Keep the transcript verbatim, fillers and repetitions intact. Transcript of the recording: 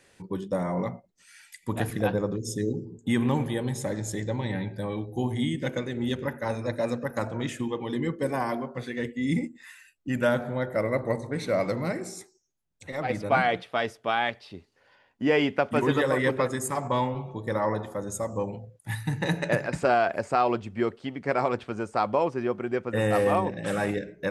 não pôde dar aula, porque a filha dela adoeceu e eu não vi a mensagem às seis da manhã. Então eu corri da academia para casa, da casa para cá, tomei chuva, molhei meu pé na água para chegar aqui e dar com a cara na porta fechada. Mas é a Faz vida, né? parte, faz parte. E aí, tá E fazendo hoje a ela ia faculdade? fazer sabão, porque era aula de fazer sabão. É, Essa, essa aula de bioquímica era aula de fazer sabão? Vocês iam aprender a fazer sabão? Ela ia,